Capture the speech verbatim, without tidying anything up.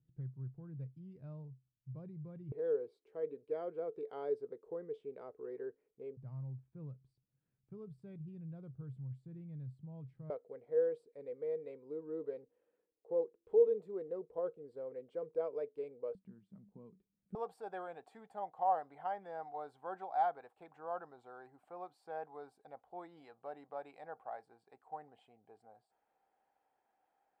paper reported that E L Buddy Buddy Harris tried to gouge out the eyes of a coin machine operator named Donald Phillips. Phillips said he and another person were sitting in a small truck when Harris and a man named Lou Rubin, quote, pulled into a no parking zone and jumped out like gangbusters, unquote. Phillips said they were in a two-tone car, and behind them was Virgil Abbott of Cape Girardeau, Missouri, who Phillips said was an employee of Buddy Buddy Enterprises, a coin machine business.